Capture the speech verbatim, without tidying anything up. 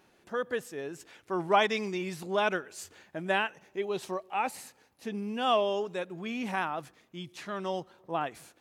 purpose is for writing these letters, and that it was for us to know that we have eternal life.